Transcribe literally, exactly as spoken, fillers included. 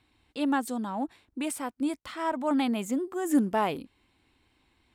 एमाजनआव बेसादनि थार बरनायनायजों गोजोनबाय।